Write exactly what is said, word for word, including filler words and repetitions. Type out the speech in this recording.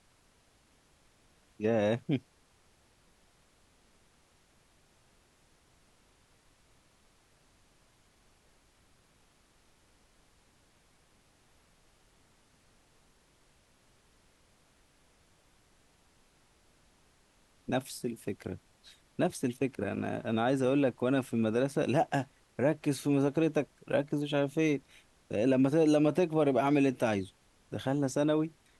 ياه. نفس الفكرة. نفس الفكرة. انا انا عايز اقول لك، وانا في المدرسة، لا، ركز في مذاكرتك، ركز، مش عارف ايه، لما ت... لما تكبر يبقى اعمل اللي انت عايزه. دخلنا ثانوي،